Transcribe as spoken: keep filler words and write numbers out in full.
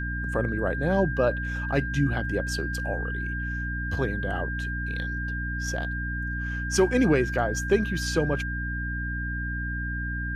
in front of me right now, but I do have the episodes already planned out and set. So anyways, guys, thank you so much